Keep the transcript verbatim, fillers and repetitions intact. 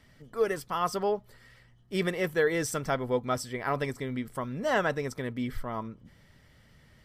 good as possible. Even if there is some type of woke messaging, I don't think it's going to be from them. I think it's going to be from